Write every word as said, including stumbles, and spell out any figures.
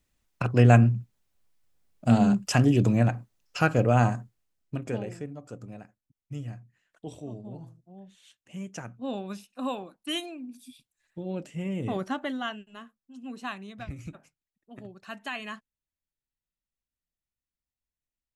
ตัดเลยรันเอ่ออืมฉันจะอยู่ตรงนี้แหละถ้าเกิดว่ามันเกิดโหอะไรขึ้นก็เกิดตรงนี้แหละนี่ฮะโอ้โหโอ้โหเท่จัดโหโอ้โหจริงโคตรเท่ โหถ้าเป็นรันนะโหฉากนี้แบบโอ้โหทัดใจนะ